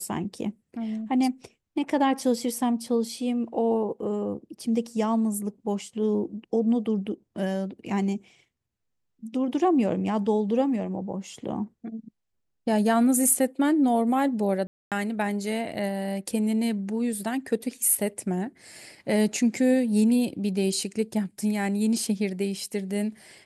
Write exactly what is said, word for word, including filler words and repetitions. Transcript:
sanki. Evet. Hani ne kadar çalışırsam çalışayım o e, içimdeki yalnızlık boşluğu onu durdu e, yani durduramıyorum ya dolduramıyorum o boşluğu. Ya yalnız hissetmen normal bu arada. Yani bence e, kendini bu yüzden kötü hissetme. E, çünkü yeni bir değişiklik yaptın. Yani yeni şehir değiştirdin.